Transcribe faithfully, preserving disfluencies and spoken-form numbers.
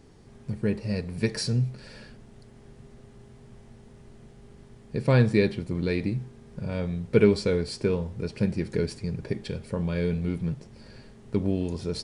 the red-haired vixen. It finds the edge of the lady, um, but also still there's plenty of ghosting in the picture from my own movement. The walls are